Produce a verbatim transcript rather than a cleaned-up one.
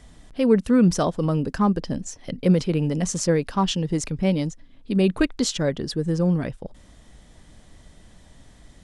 Hayward threw himself among the combatants, and imitating the necessary caution of his companions, he made quick discharges with his own rifle.